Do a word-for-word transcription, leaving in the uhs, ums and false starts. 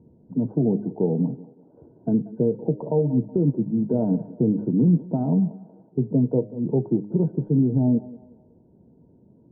naar voren te komen. En eh, ook al die punten die daarin genoemd staan, ik denk dat die ook weer terug te vinden zijn